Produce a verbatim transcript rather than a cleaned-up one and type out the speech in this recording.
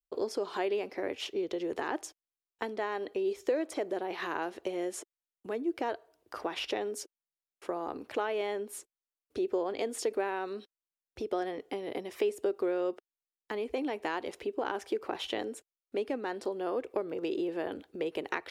also highly encourage you to do that. And then a third tip that I have is when you get questions from clients, people on Instagram, people in a, in a Facebook group, anything like that, if people ask you questions, make a mental note or maybe even make an action